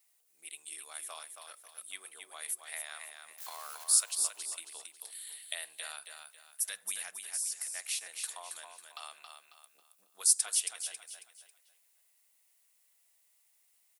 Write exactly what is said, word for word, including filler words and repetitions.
meeting you. I thought uh, you and your wife, Pam, are such lovely people, and uh, that we had this connection in common um, was touching. And then,